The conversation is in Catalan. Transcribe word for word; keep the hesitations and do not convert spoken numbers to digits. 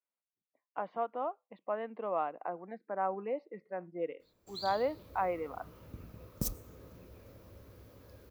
A sota es poden trobar algunes paraules estrangeres usades a Erevan.